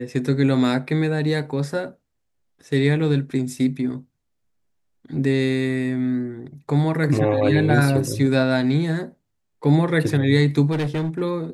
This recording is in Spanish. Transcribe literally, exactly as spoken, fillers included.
Siento que lo más que me daría cosa sería lo del principio, de mm, cómo Como al reaccionaría inicio, la pues. ciudadanía, cómo Que- reaccionarías tú, por ejemplo,